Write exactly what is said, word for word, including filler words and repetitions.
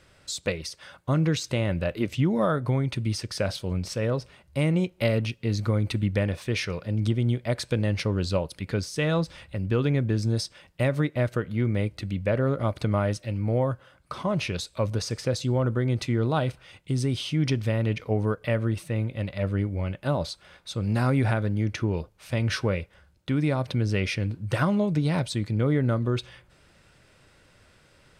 space. Understand that if you are going to be successful in sales, any edge is going to be beneficial and giving you exponential results, because sales and building a business, every effort you make to be better optimized and more conscious of the success you want to bring into your life is a huge advantage over everything and everyone else. So now you have a new tool, Feng Shui. Do the optimization, download the app so you can know your numbers,